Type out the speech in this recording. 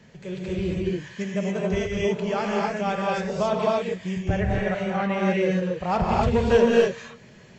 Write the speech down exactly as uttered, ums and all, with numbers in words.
നിന്റെ മുഖത്തേക്ക് നോക്കി ആനന്ദിക്കാനുള്ള സൗഭാഗ്യം ഈ തരണേ റഹ്മാനേ പ്രാർത്ഥിച്ചുകൊണ്ട്